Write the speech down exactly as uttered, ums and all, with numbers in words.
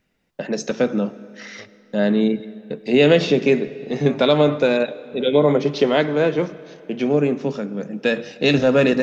احنا استفدنا يعني. هي ماشيه كده. طالما انت الامور ما مشيتش معاك بقى، شوف الجمهور ينفخك بقى. انت ايه الغباء ده؟